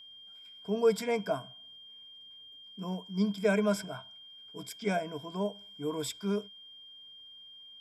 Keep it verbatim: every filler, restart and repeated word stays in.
今後いちねんかんの任期でありますが、お付き合いのほどよろしく